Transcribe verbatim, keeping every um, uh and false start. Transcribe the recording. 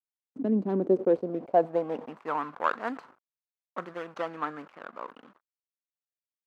spending time with this person because they make me feel important, or do they genuinely care about me?